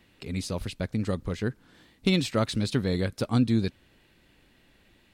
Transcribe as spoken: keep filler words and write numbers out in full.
any self-respecting drug pusher, he instructs Mister Vega to undo the